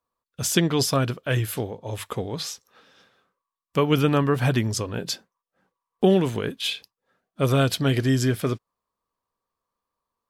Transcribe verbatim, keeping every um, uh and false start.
A single side of A four, of course, but with a number of headings on it, all of which are there to make it easier for the